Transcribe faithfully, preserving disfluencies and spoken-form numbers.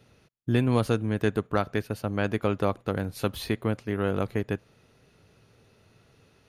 Lin was admitted to practice as a medical doctor and subsequently relocated.